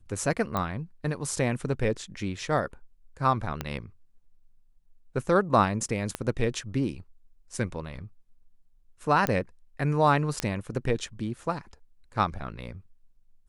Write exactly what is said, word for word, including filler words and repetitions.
the second line, and it will stand for the pitch G sharp, compound name. The third line stands for the pitch B, simple name. Flat it, and the line will stand for the pitch B flat, compound name.